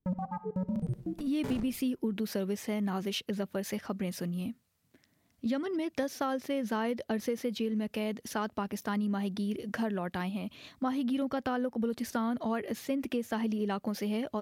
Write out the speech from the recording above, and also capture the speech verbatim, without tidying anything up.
ये BBC Urdu service है। नाजिश जफ़र से ख़बरें सुनिए। यमन में दस साल से ज़ायद अरसे से जेल में कैद सात पाकिस्तानी माहीगीर घर लौट आए हैं। माहीगीरों का ताल्लुक बलूचिस्तान और सिंध के साहली इलाकों से है और